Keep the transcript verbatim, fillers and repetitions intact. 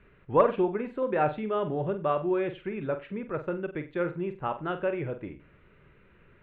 વર્ષ ઓગણીસો બ્યાસીમાં મોહન બાબુએ શ્રી લક્ષ્મી પ્રસન્ન પિક્ચર્સની સ્થાપના કરી હતી.